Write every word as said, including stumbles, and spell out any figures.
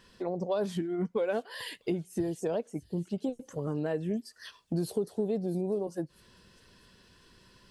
l'endroit, je voilà. Et c'est, c'est vrai que c'est compliqué pour un adulte de se retrouver de nouveau dans cette